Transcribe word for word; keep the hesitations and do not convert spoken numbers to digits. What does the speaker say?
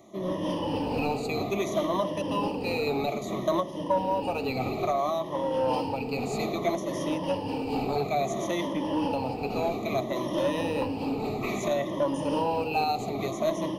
Lo sigo utilizando más que todo porque me resulta más cómodo para llegar al trabajo o a cualquier sitio que necesite, aunque a veces se dificulta más que todo que la gente se descontrola, se empieza a desesperar.